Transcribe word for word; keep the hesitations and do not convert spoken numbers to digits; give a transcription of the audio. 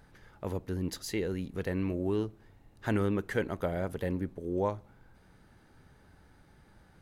og var blevet interesseret i, hvordan mode har noget med køn at gøre, hvordan vi bruger